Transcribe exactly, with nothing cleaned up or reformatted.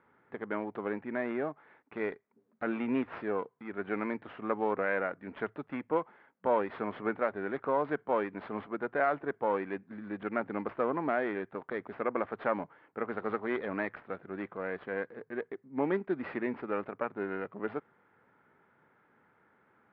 che abbiamo avuto Valentina e io, che all'inizio il ragionamento sul lavoro era di un certo tipo, poi sono subentrate delle cose, poi ne sono subentrate altre, poi le, le giornate non bastavano mai, e ho detto ok, questa roba la facciamo, però questa cosa qui è un extra, te lo dico, eh, cioè, è, è, è momento di silenzio dall'altra parte della conversazione.